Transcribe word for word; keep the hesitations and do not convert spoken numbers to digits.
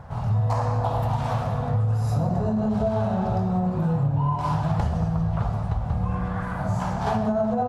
Something about